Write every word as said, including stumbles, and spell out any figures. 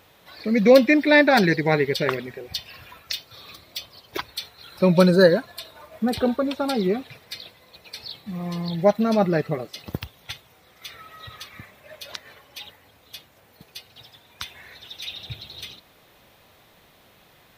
तुम्ही दोन तीन क्लायंट आणले होते पालिका साहेबांनी त्याला. कंपनीचा आहे का? नाही कंपनीचा नाही आहे, वतनामधला आहे थोडासा.